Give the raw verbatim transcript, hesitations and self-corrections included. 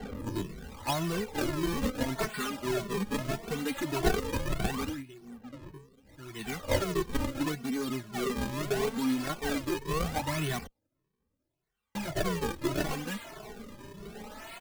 Anlı, Antakya, Batı'ndaki doğu onları ile söyledi. Buna giriyoruz diyor. Bu boyuna haber yaptı.